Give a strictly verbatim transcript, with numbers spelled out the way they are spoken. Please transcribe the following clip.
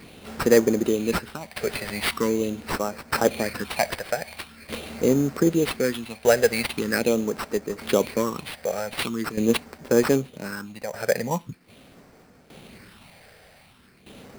Today we're going to be doing this effect, which is a scrolling slash typewriter text effect. In previous versions of Blender there used to be an add-on which did this job for us, but uh, for some reason in this version um, they don't have it anymore.